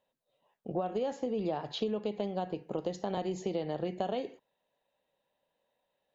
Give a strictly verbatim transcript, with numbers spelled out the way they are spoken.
Guardia Zibila atxiloketengatik protestan ari ziren herritarrei aske uzten die.